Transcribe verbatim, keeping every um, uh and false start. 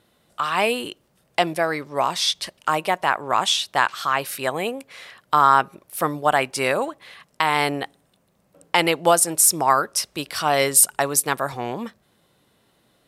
I am very rushed. I get that rush, that high feeling uh, from what I do. And and it wasn't smart because I was never home.